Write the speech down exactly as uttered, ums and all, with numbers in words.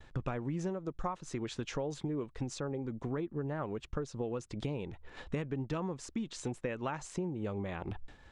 But by reason of the prophecy which the Trolls knew of concerning the great renown which Percival was to gain, they had been dumb of speech since they had last seen the young man.